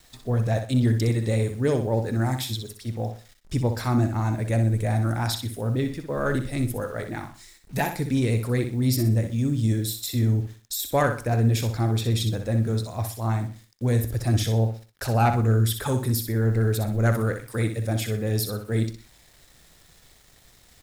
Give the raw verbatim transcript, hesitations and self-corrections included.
or that in your day-to-day real world interactions with people, people comment on again and again or ask you for, maybe people are already paying for it right now. That could be a great reason that you use to spark that initial conversation that then goes offline with potential collaborators, co-conspirators on whatever great adventure it is or great